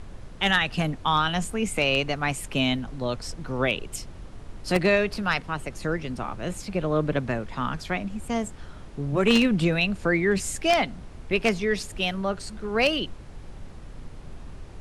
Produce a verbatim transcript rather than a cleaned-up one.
And I can honestly say that my skin looks great. So I go to my plastic surgeon's office to get a little bit of Botox, right? And he says, what are you doing for your skin? Because your skin looks great.